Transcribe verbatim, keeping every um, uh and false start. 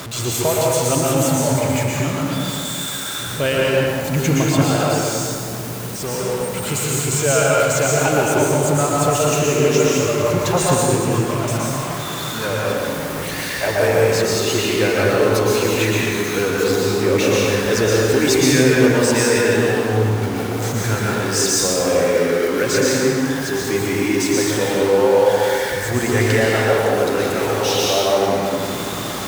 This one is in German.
sofort zusammenfassen auf YouTube, ne? Weil YouTube macht ja alles. So, du kriegst das ist ja, das ist ja alles. Auch wenn du nach zwei Stunden später geguckt hast, du es nicht. Ja, aber es ist viel wichtiger, gerade uns auf YouTube, das sind wir auch schon. Also, wo ich es mir immer noch sehr in Erinnerung rufen kann, ist bei Wrestling, so W W E, SmackDown, wurde ja gerne auch direkt Ausstrahlung